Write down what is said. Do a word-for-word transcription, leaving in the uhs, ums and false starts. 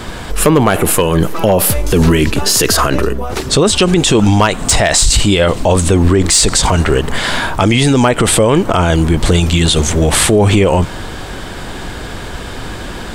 from the microphone of the Rig six hundred. So let's jump into a mic test here of the Rig six hundred. I'm using the microphone and we're playing Gears of War four here on